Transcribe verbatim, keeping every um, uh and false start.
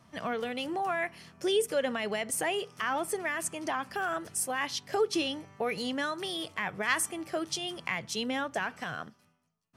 or learning more, please go to my website, allisonraskin.com slash coaching or email me at raskincoaching at gmail dot com.